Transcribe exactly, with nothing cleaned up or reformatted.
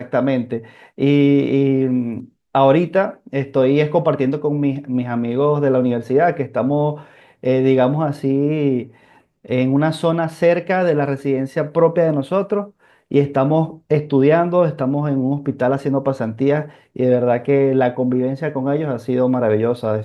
Exactamente. Y, y, mm, ahorita estoy es compartiendo con mis, mis amigos de la universidad que estamos, eh, digamos así, en una zona cerca de la residencia propia de nosotros y estamos estudiando, estamos en un hospital haciendo pasantías y de verdad que la convivencia con ellos ha sido maravillosa.